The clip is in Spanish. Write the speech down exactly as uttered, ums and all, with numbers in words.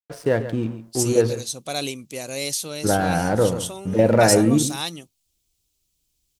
si aquí Sí, pero hubiese, eso para limpiar eso, eso es, eso claro, de son, pasan los raíz, años.